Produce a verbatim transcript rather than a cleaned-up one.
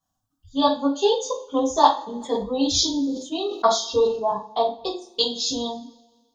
He advocated closer integration between Australia and its Asian